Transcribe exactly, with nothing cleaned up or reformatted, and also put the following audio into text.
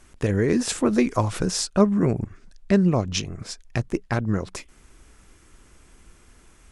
There is for the office a room and lodgings at the Admiralty.